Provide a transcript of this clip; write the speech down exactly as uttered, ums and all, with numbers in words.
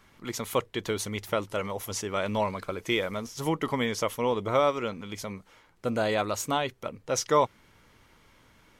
liksom fyrtio tusen mittfältare med offensiva enorma kvaliteter. Men så fort du kommer in i straffområdet behöver du liksom den där jävla snipern. Det ska